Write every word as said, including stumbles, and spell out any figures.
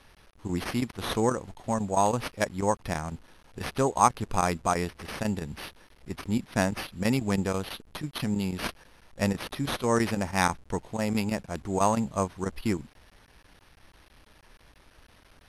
who received the sword of Cornwallis at Yorktown, is still occupied by his descendants. Its neat fence, many windows, two chimneys, and its two stories and a half proclaiming it a dwelling of repute.